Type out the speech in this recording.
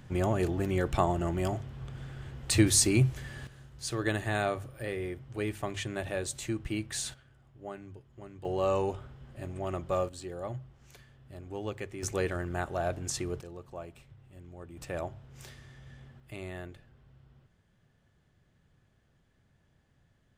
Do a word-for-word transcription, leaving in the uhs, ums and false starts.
a linear polynomial, two c. So we're going to have a wave function that has two peaks, one, one below and one above zero. And we'll look at these later in MATLAB and see what they look like in more detail. And